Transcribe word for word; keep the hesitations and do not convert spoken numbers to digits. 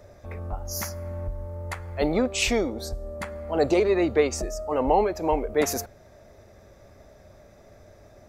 us. And you choose on a day-to-day basis, on a moment-to-moment basis,